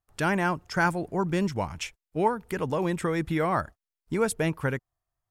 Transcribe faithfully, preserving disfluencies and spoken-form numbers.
Dine out, travel, or binge watch. Or get a low intro A P R. U S Bank credit